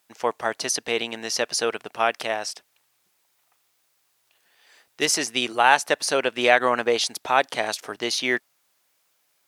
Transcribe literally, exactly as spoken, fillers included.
for participating in this episode of the podcast. This is the last episode of the Agro Innovations podcast for this year.